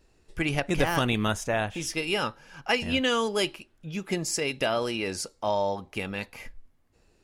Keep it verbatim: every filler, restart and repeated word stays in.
Pretty hep cat. The funny mustache. He's yeah. I yeah. you know, like you can say Dolly is all gimmick.